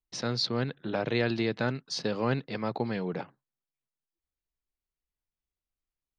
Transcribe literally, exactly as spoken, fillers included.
Esan zuen larrialdietan zegoen emakume hura.